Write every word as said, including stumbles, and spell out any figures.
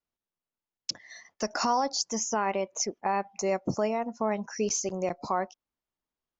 The college decided to up their plan for increasing their parking.